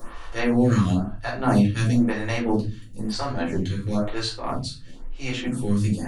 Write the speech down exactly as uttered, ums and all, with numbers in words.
Beowulf, at night, having been enabled in some measure to collect his thoughts, he issued forth again,